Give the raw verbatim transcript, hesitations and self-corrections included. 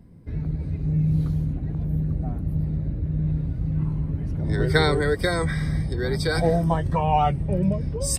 Here we come, here we come. You ready, Chad? Oh my God, oh my God.